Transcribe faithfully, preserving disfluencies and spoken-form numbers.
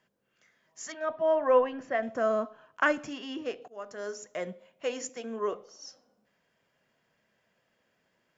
Singapore Rowing Centre, I T E Headquarters and Hastings Roads.